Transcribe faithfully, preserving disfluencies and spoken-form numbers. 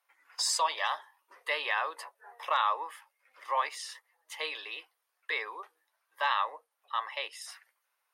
Soia, deuawd, prawf, roes, teulu, byw, ddaw, amheus.